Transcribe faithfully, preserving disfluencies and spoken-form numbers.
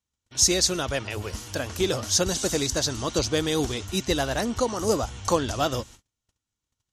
Si es una B M W, tranquilo, son especialistas en motos B M W y te la darán como nueva, con lavado.